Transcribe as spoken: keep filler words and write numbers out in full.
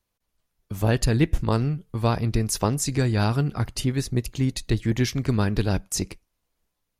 Walter Lippmann war in den zwanziger Jahren aktives Mitglied der Jüdischen Gemeinde Leipzig.